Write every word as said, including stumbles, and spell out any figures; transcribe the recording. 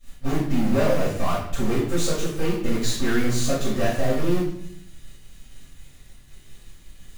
Would it be well, I thought, to wait for such a fate and experience such a death agony?